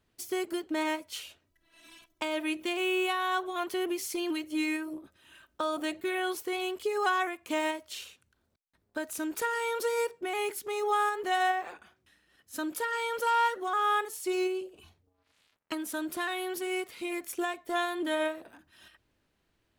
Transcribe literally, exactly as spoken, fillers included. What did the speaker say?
It's a good match. Every day I want to be seen with you. All the girls think you are a catch. But sometimes it makes me wonder. Sometimes I wanna see. And sometimes it hits like thunder.